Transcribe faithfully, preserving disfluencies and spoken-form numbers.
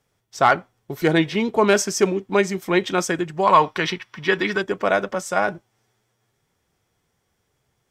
sabe? O Fernandinho começa a ser muito mais influente na saída de bola, o que a gente pedia desde a temporada passada.